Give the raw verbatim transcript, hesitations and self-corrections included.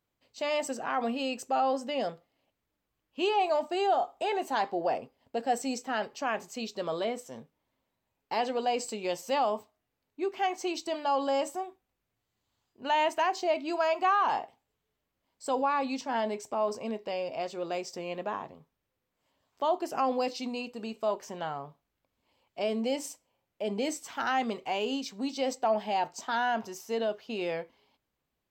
chances are when he exposed them, he ain't gonna feel any type of way because he's t- trying to teach them a lesson. As it relates to yourself, you can't teach them no lesson. Last I checked, you ain't God. So why are you trying to expose anything as it relates to anybody? Focus on what you need to be focusing on. And this, in this time and age, we just don't have time to sit up here